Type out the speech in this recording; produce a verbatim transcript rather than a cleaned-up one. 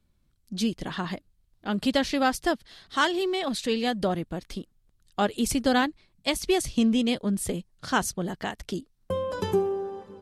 जीत रहा है। अंकिता श्रीवास्तव हाल ही में ऑस्ट्रेलिया दौरे पर थी और इसी दौरान एस बी एस हिंदी ने उनसे खास मुलाकात की।